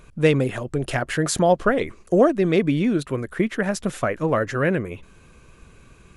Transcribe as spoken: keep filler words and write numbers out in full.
They may help in capturing small prey, or they may be used when the creature has to fight a larger enemy.